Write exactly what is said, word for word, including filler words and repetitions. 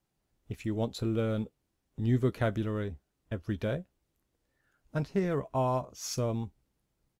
if you want to learn new vocabulary every day. And here are some